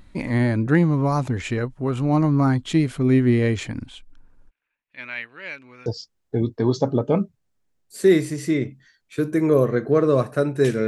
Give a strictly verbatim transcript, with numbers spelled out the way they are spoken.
and dream of authorship was one of my chief alleviations. And I read with... ¿Te, ¿Te gusta Platón? Sí, sí, sí. Yo tengo recuerdo bastante de